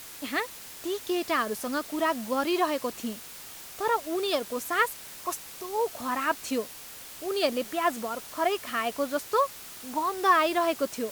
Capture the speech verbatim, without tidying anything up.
त्यहाँ ती केटाहरूसँग कुरा गरिरहेको थिएँ तर उनीहरूको सास कस्तो खराब थियो। उनीहरूले प्याज भर्खरै खाएको जस्तो गन्ध आइरहेको थियो।